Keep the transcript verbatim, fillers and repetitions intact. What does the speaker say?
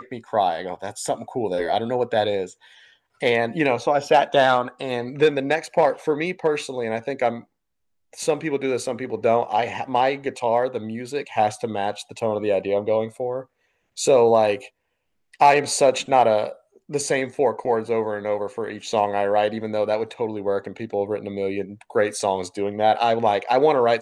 me cry. I go, that's something cool there. I don't know what that is. And, you know, so I sat down, and then the next part for me personally, and I think I'm, some people do this, some people don't. I ha- my guitar, the music has to match the tone of the idea I'm going for. So like, I am such not a, the same four chords over and over for each song I write, even though that would totally work. And people have written a million great songs doing that. I like, I want to write